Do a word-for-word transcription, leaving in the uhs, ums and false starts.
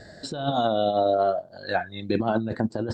بس أنا يعني بما أنك أنت